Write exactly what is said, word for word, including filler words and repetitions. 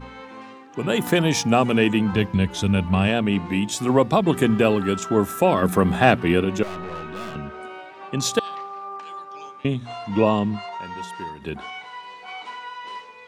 When they finished nominating Dick Nixon at Miami Beach, the Republican delegates were far from happy at a job well done. Instead, they were gloomy, glum, and dispirited.